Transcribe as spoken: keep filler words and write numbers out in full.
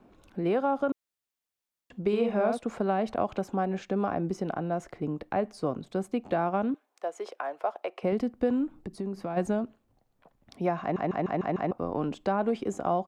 Lehrerin. B, hörst du vielleicht auch, dass meine Stimme ein bisschen anders klingt als sonst. Das liegt daran, dass ich einfach erkältet bin, beziehungsweise ja, ein, ein, ein, ein, ein, und dadurch ist auch